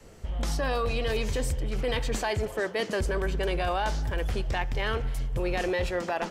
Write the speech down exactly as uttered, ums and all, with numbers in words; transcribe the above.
So, you know, you've just, you've been exercising for a bit, those numbers are gonna go up, kind of peak back down, and we got a measure of about